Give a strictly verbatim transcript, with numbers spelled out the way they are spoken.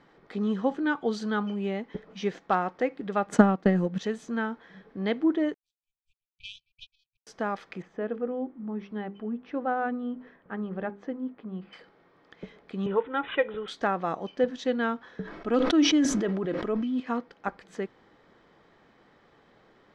Knihovna oznamuje, že v pátek dvacátého března nebude stávky serveru, možné půjčování ani vracení knih. Knihovna však zůstává otevřena, protože zde bude probíhat akce